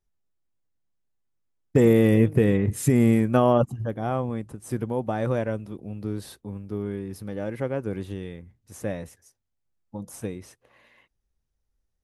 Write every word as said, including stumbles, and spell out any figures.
Tem, tem. Sim, nossa, jogava muito. Se do meu bairro era um do- um dos, um dos melhores jogadores de, de C S. ponto seis.